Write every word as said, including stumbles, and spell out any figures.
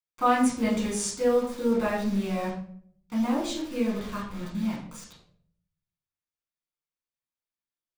Fine splinters still flew about in the air, and now we shall hear what happened next.